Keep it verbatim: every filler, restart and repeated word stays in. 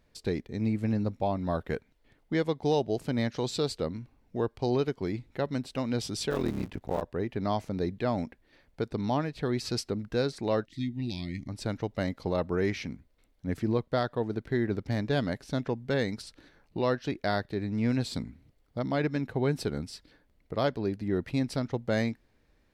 estate and even in the bond market. We have a global financial system where politically governments don't necessarily need to cooperate, and often they don't, but the monetary system does largely rely on central bank collaboration. And if you look back over the period of the pandemic, central banks largely acted in unison. That might have been coincidence, but I believe the European Central Bank,